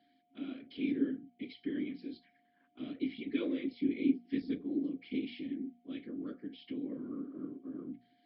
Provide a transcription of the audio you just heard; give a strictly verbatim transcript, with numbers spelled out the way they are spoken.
uh, cater experiences. Uh, if you go into a physical location, like a record store or, or, or